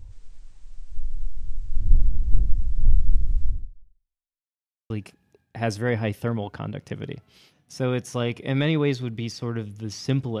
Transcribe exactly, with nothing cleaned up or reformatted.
Like has very high thermal conductivity. So it's like in many ways would be sort of the simplest